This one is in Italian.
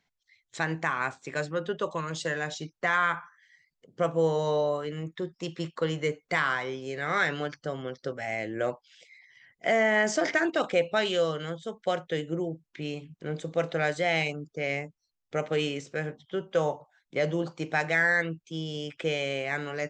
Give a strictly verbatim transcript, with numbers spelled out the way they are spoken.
fantastica, soprattutto conoscere la città proprio in tutti i piccoli dettagli, no? È molto molto bello. Eh, soltanto che poi io non sopporto i gruppi, non sopporto la gente, proprio i- soprattutto gli adulti paganti che hanno letto